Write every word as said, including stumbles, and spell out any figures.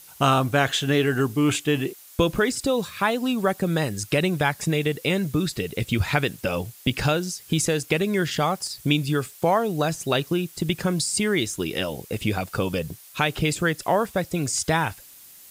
um, vaccinated or boosted. Beaupre still highly recommends getting vaccinated and boosted if you haven't, though, because he says getting your shots means you're far less likely to become seriously ill if you have COVID. High case rates are affecting staff